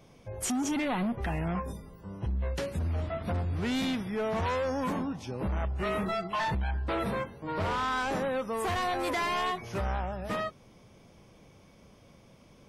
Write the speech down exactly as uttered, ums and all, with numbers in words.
진실을 아니까요. 사랑합니다.